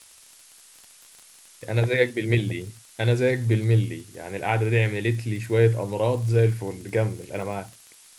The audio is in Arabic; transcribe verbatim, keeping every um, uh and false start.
انا زيك بالملي، انا زيك بالملي، يعني القعده دي عملت لي شويه امراض زي الفل، كمل انا معاك.